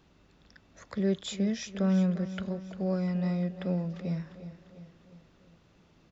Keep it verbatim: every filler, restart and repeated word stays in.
включи что нибудь другое на ютубе